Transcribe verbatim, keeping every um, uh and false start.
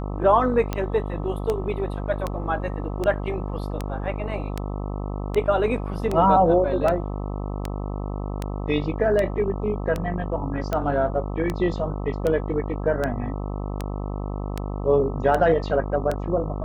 Ground में खेलते थे, दोस्तों के बीच में छक्का चौका मारते थे तो पूरा टीम खुश होता है कि नहीं? एक अलग ही खुशी मिलता था पहले। फिजिकल एक्टिविटी करने में तो हमेशा मजा आता, जो चीज हम फिजिकल एक्टिविटी कर रहे हैं तो ज्यादा ही अच्छा लगता है। वर्चुअल